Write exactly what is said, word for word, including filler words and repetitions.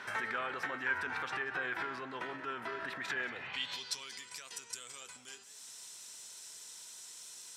Egal, dass man die Hälfte nicht versteht, ey, für so eine Runde würde ich mich schämen. Beat, wo toll gecuttet, der hört mit.